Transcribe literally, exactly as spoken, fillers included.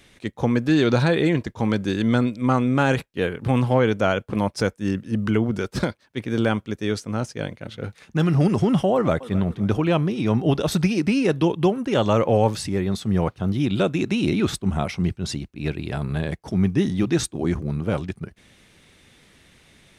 komedi, och det här är ju inte komedi, men man märker, hon har ju det där på något sätt i, i blodet, vilket är lämpligt i just den här serien kanske. Nej, men hon, hon har verkligen någonting, det håller jag med om, och alltså det, det är de, de delar av serien som jag kan gilla, det, det är just de här som i princip är ren eh, komedi, och det står ju hon väldigt mycket.